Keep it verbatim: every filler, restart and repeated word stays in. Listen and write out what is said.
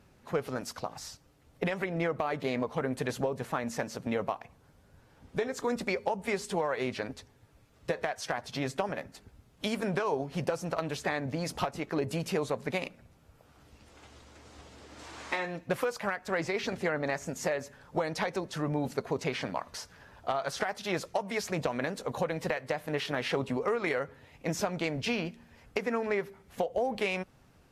equivalence class in every nearby game according to this well-defined sense of nearby. Then it's going to be obvious to our agent that that strategy is dominant, even though he doesn't understand these particular details of the game. And the first characterization theorem, in essence, says we're entitled to remove the quotation marks. Uh, a strategy is obviously dominant, according to that definition I showed you earlier, in some game G, if and only if for all game